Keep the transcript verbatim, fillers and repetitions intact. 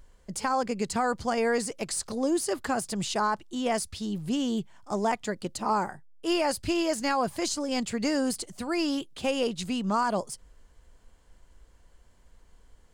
Metallica guitar player's exclusive custom shop, E S P V electric guitar. E S P has now officially introduced three K H V models.